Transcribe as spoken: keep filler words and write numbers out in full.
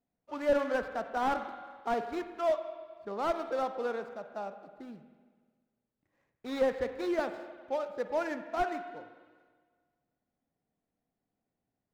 pudieron rescatar a Egipto, Jehová no te va a poder rescatar a ti. Y Ezequías se pone en pánico.